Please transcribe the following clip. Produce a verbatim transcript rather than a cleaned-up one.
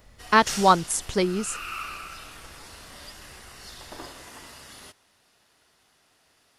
At once, please.